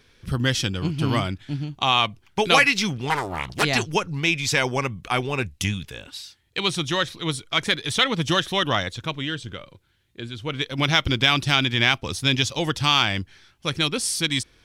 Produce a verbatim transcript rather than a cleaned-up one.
permission to, mm-hmm. to run. Mm-hmm. Uh, but no, why did you want to run? What, yeah. did, what made you say, I want to I want to do this? It was a George. It was like I said. It started with the George Floyd riots a couple years ago. Is is what it, what happened to downtown Indianapolis, and then just over time, like no, this city's